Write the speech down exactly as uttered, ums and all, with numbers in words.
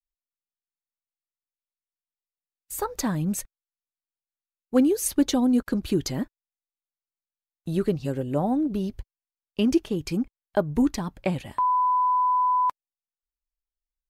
Sometimes, when you switch on your computer, you can hear a long beep indicating a boot up error.